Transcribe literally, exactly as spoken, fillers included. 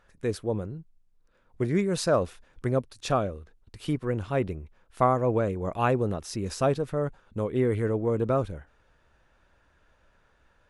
this woman? Will you yourself bring up the child, to keep her in hiding, far away, where I will not see a sight of her, nor ear hear a word about her?"